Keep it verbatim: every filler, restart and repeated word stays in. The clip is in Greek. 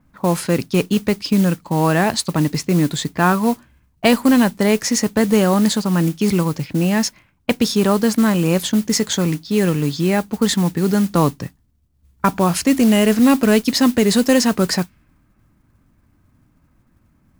Χόφερ και Ipek Hunor-Kora στο Πανεπιστήμιο του Σικάγο έχουν ανατρέξει σε πέντε αιώνες οθωμανικής λογοτεχνίας, επιχειρώντας να αλλιεύσουν τη σεξουαλική ορολογία που χρησιμοποιούνταν τότε. Από αυτή την έρευνα προέκυψαν περισσότερες από εξακόσιες